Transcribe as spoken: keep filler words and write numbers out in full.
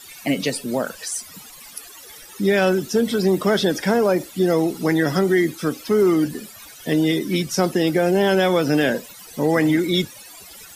and it just works? Yeah, it's an interesting question. It's kind of like, you know, when you're hungry for food and you eat something, you go, nah, that wasn't it. Or when you eat